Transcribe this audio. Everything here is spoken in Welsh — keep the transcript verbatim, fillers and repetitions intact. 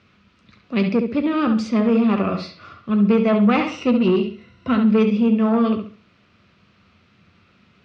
Mae dipyn o amser i aros, ond bydd yn well i mi pan fydd hi'n ôl.